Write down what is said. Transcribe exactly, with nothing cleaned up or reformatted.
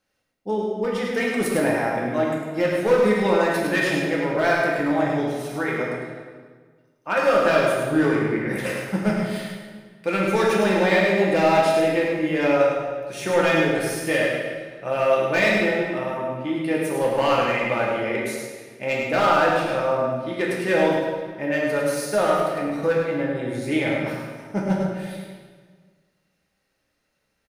Well, what'd you think was going to happen? Like, you had four people on an expedition, you have a raft that can only hold three. Like, I thought that was really weird. But unfortunately, Landon and Dodge, they get the, uh, the short end of the stick. Uh, Landon, um, he gets a lobotomy by the apes, and Dodge, um, he gets killed and ends up stuffed and put in a museum.